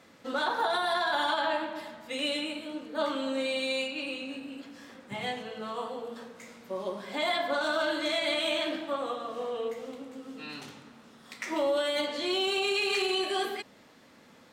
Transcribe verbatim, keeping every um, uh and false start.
My heart feels lonely and long for heaven and home. Mm. When Jesus